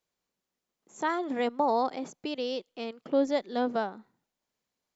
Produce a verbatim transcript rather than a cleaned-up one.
San Remo Espirit and Closet Lover